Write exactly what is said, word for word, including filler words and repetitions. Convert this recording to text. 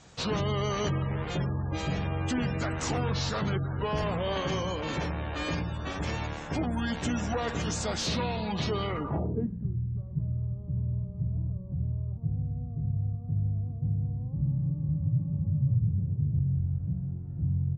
Tu t'accroches à mes pas. Oui, tu vois que ça change.